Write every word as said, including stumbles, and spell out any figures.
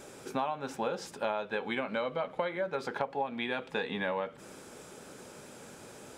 It's not on this list uh, that we don't know about quite yet. There's a couple on Meetup that, you know,